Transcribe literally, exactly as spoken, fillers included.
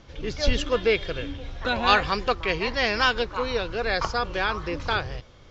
इस चीज को देख रहे हैं। और हम तो कह ही रहे हैं ना, अगर कोई अगर ऐसा बयान देता है